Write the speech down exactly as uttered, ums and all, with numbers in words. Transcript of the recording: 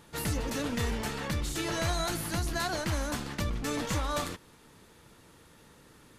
Sevdim men shirin so'zlarini munchoq